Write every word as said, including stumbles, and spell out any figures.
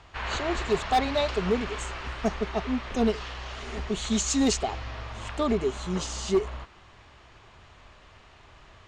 正直ふたりいないと無理です。本当に。必死でした。一人で必死。